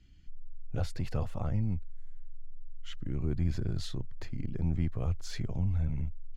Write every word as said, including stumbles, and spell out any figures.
Lass dich darauf ein. Spüre diese subtilen Vibrationen